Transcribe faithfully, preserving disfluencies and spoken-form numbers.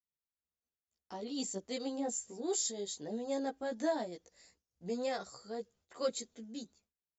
Алиса, ты меня слушаешь? На меня нападает. Меня хочет убить.